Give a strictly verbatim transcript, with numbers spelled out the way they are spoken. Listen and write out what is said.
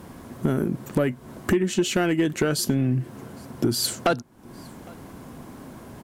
Uh, like, Peter's just trying to get dressed in this... Uh